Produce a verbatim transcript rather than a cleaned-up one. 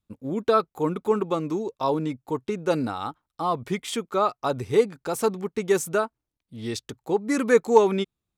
ಊಟ ಕೊಂಡ್ಕೊಂಡ್ ಬಂದು ಅವ್ನಿಗ್ ಕೊಟ್ಟಿದ್ದನ್ನ ಆ ಭಿಕ್ಷುಕ ಅದ್ಹೇಗ್ ಕಸದ್ ಬುಟ್ಟಿಗೆಸ್ದ?! ಎಷ್ಟ್ ಕೊಬ್ಬಿರ್ಬೇಕು ಅವ್ನಿಗ್!